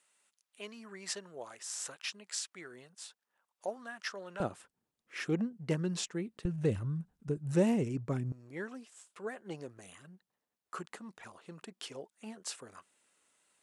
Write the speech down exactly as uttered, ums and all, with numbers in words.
any reason why such an experience, all natural enough, shouldn't demonstrate to them that they, by merely threatening a man, could compel him to kill ants for them.